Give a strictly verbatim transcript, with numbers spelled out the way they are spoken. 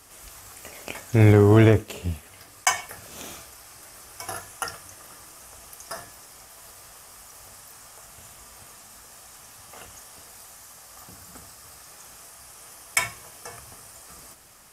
Luleki.